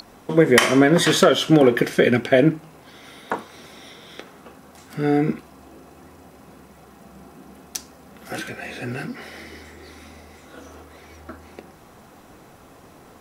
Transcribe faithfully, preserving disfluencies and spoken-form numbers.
I'm with you. I mean, this is so small it could fit in a pen. Um, let's get these in then.